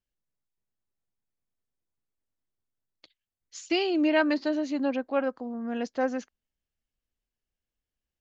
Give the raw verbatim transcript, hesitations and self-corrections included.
Sí, mira, me estás haciendo recuerdo como me lo estás